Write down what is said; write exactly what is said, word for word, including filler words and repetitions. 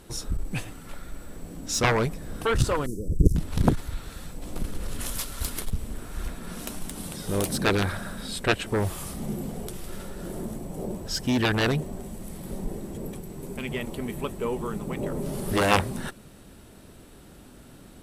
Sewing. First sewing job. So it's got a stretchable skeeter netting. And again, can be flipped over in the winter. Yeah.